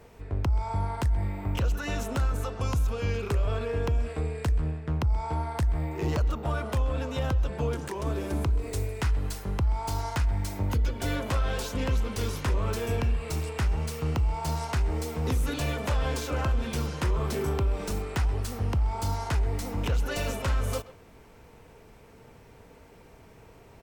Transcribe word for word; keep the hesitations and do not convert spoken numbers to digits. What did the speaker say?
Каждый из нас забыл свои роли. Я тобой болен, я тобой болен. Ты добиваешь нежно без боли и заливаешь раны любовью. Каждый из нас